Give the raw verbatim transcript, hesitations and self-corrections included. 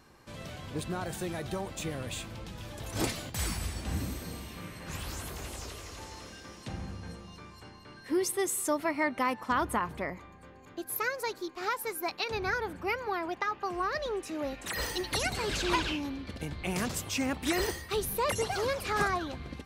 There's not a thing I don't cherish. Who's this silver-haired guy Cloud's after? It sounds like he passes the in and out of Grimoire without belonging to it. An anti-champion. An ant champion? I said the anti.